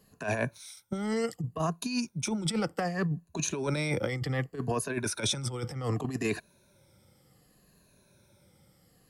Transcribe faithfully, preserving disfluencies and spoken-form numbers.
है। उम, बाकी जो मुझे लगता है कुछ लोगों ने इंटरनेट पे बहुत सारे डिस्कशंस हो रहे थे, मैं उनको भी देख